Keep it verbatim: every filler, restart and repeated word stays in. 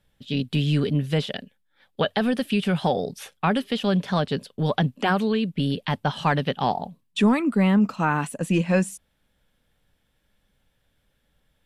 do you envision? Whatever the future holds, artificial intelligence will undoubtedly be at the heart of it all. Join Graham Class as he hosts